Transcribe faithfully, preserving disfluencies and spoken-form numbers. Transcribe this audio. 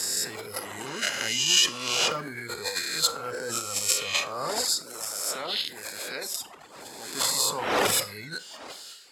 C'est le chez Charles Lefebvre. Qu'est-ce qu'on appelle la matière grasse? Il y a ça qui a été faite. En petit sort de farine.